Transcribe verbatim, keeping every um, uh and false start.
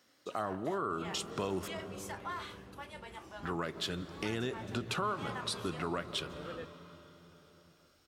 our words both direction, and it determines the direction.